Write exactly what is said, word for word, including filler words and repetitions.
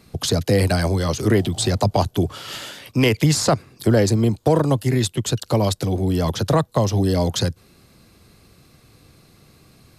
tehdään ja huijausyrityksiä tapahtuu netissä. Yleisimmin pornokiristykset, kalasteluhuijaukset, rakkaushuijaukset.